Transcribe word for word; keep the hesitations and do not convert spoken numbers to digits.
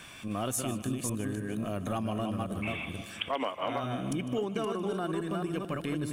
அரசியல் திருப்பங்கள் டிராமாலாம் நடந்தது. இப்போ வந்து அவர் வந்து நான் நிர்பந்திக்கப்பட்டேன்னு